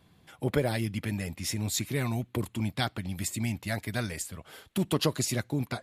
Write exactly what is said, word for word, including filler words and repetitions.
operai e dipendenti. Se non si creano opportunità per gli investimenti anche dall'estero, tutto ciò che si racconta